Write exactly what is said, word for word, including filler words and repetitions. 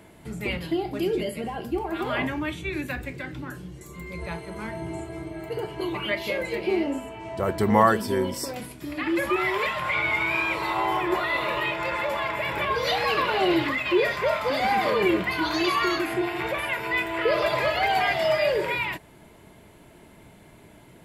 Susanna, we can't do this without your help. Oh, I know my shoes. I picked Doctor Martens. You picked Doctor Martens. The correct answer is Doctor Martens. Doctor Martens!